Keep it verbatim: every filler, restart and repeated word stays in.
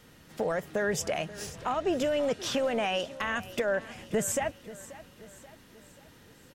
For Thursday. I'll be doing the Q and A after the set.